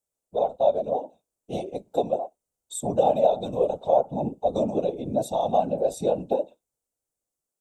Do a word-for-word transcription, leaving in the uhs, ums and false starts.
වාර්තා වෙනවා. ඒ එක්කම සූඩානයේ අගනුවර කාටුම් අගනුවර ඉන්න සාමාන්‍ය වැසියන්ට